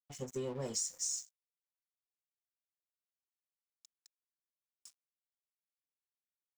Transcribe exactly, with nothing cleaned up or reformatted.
of the oasis.